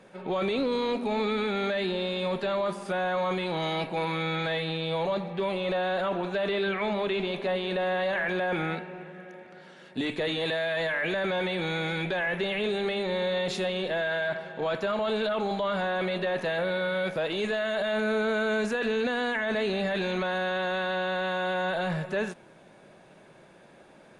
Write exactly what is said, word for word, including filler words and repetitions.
ومنكم من يتوفى ومنكم من يرد إلى أرذل العمر لكي لا يعلم لكي لا يعلم من بعد علم شيئا وترى الأرض هامدة فإذا أنزلنا عليها الماء اهتزت